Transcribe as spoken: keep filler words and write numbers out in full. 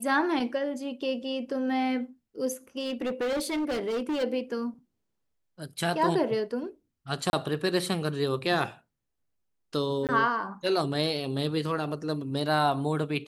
Exam है कल GK की, तो मैं उसकी प्रिपरेशन कर रही थी अभी तो। अच्छा क्या तो कर रहे हो तुम? अच्छा, प्रिपरेशन कर रही हो क्या? तो हाँ। चलो, मैं मैं भी थोड़ा मतलब मेरा मूड भी